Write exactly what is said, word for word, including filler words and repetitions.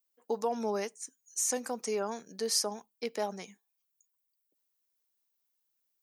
Auban-Moët, cinquante et un, deux cents Épernay